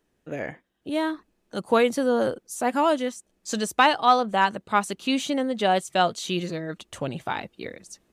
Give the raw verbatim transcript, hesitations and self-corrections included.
There. Yeah, according to the psychologist. So despite all of that, the prosecution and the judge felt she deserved twenty-five years.